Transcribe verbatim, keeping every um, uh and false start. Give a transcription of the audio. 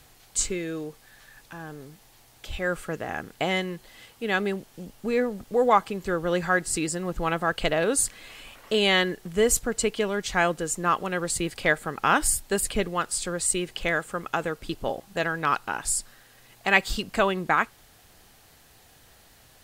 to um, care for them. And, you know, I mean, we're, we're walking through a really hard season with one of our kiddos, and this particular child does not want to receive care from us. This kid wants to receive care from other people that are not us. And I keep going back